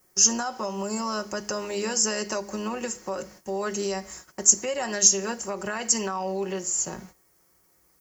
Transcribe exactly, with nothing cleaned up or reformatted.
Жена помыла, потом ее за это окунули в подполье, а теперь она живет в ограде на улице.